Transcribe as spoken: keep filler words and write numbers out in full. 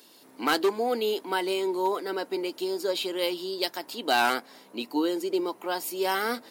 Madhumuni, malengo na mapendekezo ya sheria hii ya katiba ni kuenzi demokrasia